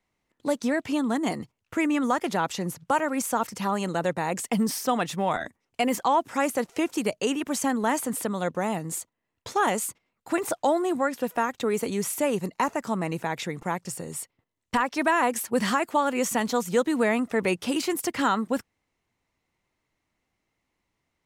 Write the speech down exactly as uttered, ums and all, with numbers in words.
Like European linen, premium luggage options, buttery soft Italian leather bags, and so much more. And is all priced at fifty to eighty percent less than similar brands. Plus, Quince only works with factories that use safe and ethical manufacturing practices. Pack your bags with high-quality essentials you'll be wearing for vacations to come with